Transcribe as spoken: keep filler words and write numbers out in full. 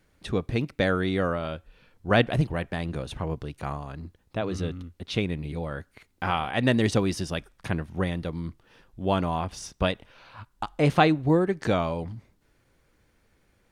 to a pink berry or a red. I think red mango is probably gone. That was mm. a, a chain in New York. Uh, and then there's always this like kind of random one-offs. But if I were to go,